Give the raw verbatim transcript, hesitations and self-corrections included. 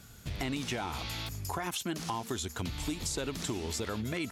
Any job, Craftsman offers a complete set of tools that are made